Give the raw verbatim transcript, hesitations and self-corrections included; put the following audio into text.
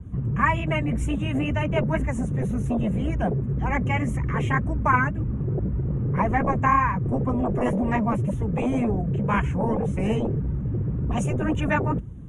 Aí, meu amigo, se endivida. Aí depois que essas pessoas se endividam, elas querem achar culpado. Aí vai botar a culpa no preço de um negócio que subiu, que baixou, não sei. Mas se tu não tiver